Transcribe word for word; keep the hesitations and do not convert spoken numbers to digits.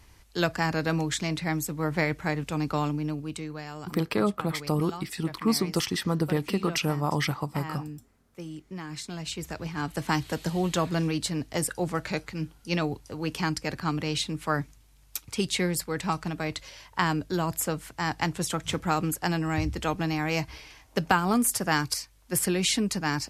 look at it emotionally in terms of we're very proud of Donegal and we know we do well. Wielkiego klasztoru i wśród gruzów doszliśmy do wielkiego drzewa orzechowego. The national issues that we have, the fact that the whole Dublin region is overcooking, you know, we can't get accommodation for teachers. We're talking about um, lots of uh, infrastructure problems in and around the Dublin area. The balance to that, the solution to that